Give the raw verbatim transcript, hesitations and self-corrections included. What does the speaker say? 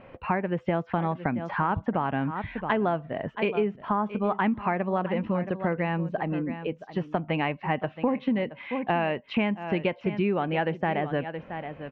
part of the sales funnel from top to bottom. I love this. It is possible. I'm part of a lot of influencer programs. I mean, it's just something I've had the fortunate uh, chance to get to do on the other side as a